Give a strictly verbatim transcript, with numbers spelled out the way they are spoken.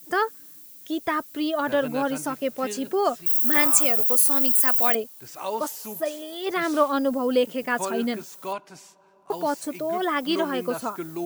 त किताब pre order गरिसकेपछि पो मान्छेहरूको समीक्षा पढे। कसैले राम्रो अनुभव लेखेका छैनन्। पछुतो लागिरहेको छ।